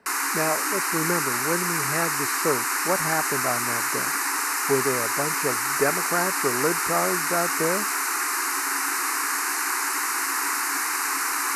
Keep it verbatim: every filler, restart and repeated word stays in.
Now, let's remember, when we had the search, what happened on that day? Were there a bunch of Democrats or libtards out there?